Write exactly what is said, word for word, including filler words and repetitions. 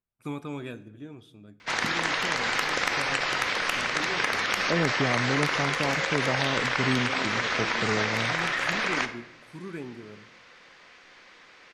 Aklıma tam o geldi biliyor musun? Bak. Şöyle bir şey var. Sen seversin. Farkında mısın onun? Evet yani böyle sanki her şey daha green gibi hissettiriyor bana. Ama kuru böyle bir kuru rengi var.